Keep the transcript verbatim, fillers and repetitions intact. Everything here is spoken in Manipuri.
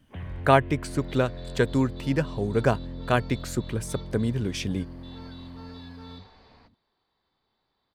ꯀꯥꯔꯇꯤꯛ ꯁꯨꯀ꯭ꯂ ꯆꯇꯨꯔꯊꯤꯗ ꯍꯧꯔꯒ ꯀꯥꯔꯇꯤꯛ ꯁꯨꯀ꯭ꯂ ꯁꯞꯇꯃꯤꯗ ꯂꯣꯏꯁꯤꯜꯂꯤ꯫